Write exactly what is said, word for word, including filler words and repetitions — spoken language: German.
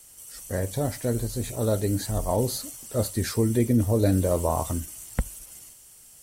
Später stellte sich allerdings heraus, dass die Schuldigen Holländer waren.